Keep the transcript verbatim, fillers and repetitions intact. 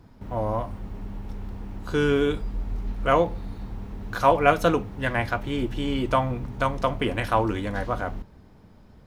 อ๋อคือแล้วเขาแล้วสรุปยังไงครับพี่พี่ต้องต้องต้องเปลี่ยนให้เขาหรือยังไงป่ะครับ